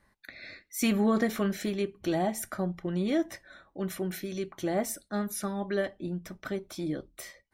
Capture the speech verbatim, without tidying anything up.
Sie wurde von Philip Glass komponiert und vom Philip Glass Ensemble interpretiert.